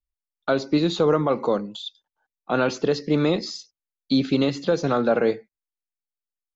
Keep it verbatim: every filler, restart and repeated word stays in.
Els pisos s'obren balcons, en els tres primers i finestres en el darrer.